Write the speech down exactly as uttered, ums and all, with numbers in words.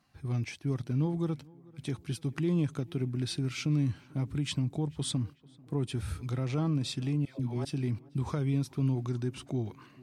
Иван четвёртый Новгород, о тех преступлениях, которые были совершены опричным корпусом против горожан, населения, обывателей, духовенства Новгорода и Пскова.